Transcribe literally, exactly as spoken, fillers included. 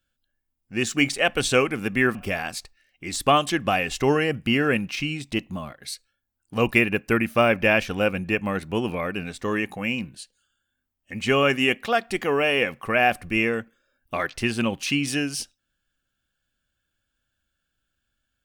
This week's episode of the Beercast is sponsored by Astoria Beer and Cheese Ditmars, located at thirty-five eleven Ditmars Boulevard in Astoria, Queens. Enjoy the eclectic array of craft beer, artisanal cheeses,